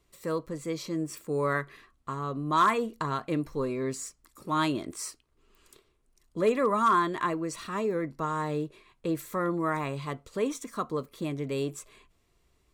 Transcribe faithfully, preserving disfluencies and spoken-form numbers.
fill positions for uh, my uh, employer's clients. Later on, I was hired by a firm where I had placed a couple of candidates,